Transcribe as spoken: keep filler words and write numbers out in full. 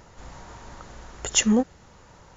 почему